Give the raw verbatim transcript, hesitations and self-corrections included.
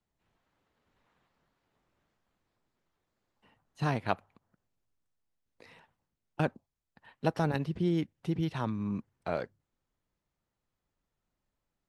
ใช่ครับเออแล้วตอนนั้นที่พี่ที่พี่ทำเอ่อ